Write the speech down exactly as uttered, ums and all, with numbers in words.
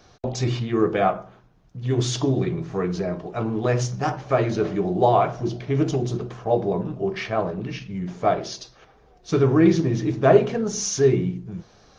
to hear about your schooling, for example, unless that phase of your life was pivotal to the problem or challenge you faced. So the reason is, if they can see